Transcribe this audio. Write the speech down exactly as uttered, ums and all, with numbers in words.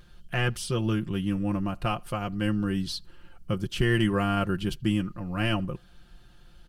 absolutely, you know, one of my top five memories of the charity ride or just being around. But